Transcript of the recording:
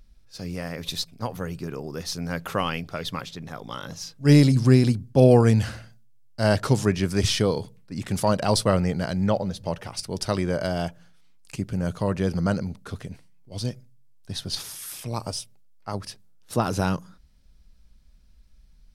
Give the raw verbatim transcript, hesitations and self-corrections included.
So, yeah, it was just not very good, all this. And her crying post-match didn't help matters. Really, really boring uh, coverage of this show that you can find elsewhere on the internet and not on this podcast. We'll tell you that uh, keeping uh, Cora Jade's momentum cooking, was it? This was flat as out. Flat as out.